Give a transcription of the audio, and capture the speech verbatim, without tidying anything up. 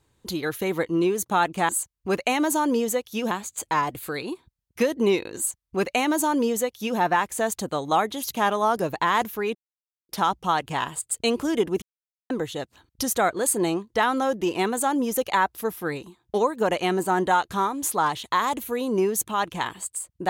to your favorite news podcasts. With Amazon Music, you have ad-free. Good news. With Amazon Music, you have access to the largest catalog of ad-free top podcasts included with your membership. To start listening, download the Amazon Music app for free or go to amazon.com slash ad-free news podcasts.